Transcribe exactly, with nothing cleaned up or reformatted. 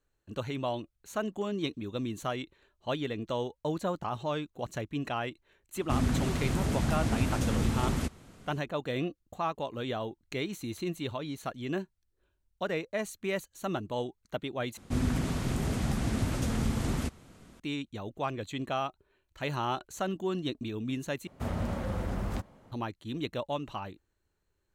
都希望新冠疫苗嘅面世可以令到澳洲打開國際邊界，接納從其他國家抵達嘅旅客。但係究竟跨國旅遊幾時先至可以實現呢？我哋 S B S 新聞部特別為啲有關嘅專家睇下新冠疫苗面世之同埋檢疫嘅安排。